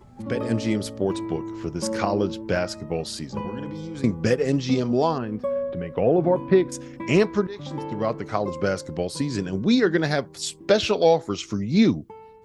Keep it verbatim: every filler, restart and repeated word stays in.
BetMGM Sportsbook for this college basketball season. We're going to be using BetMGM lines to make all of our picks and predictions throughout the college basketball season. And we are going to have special offers for you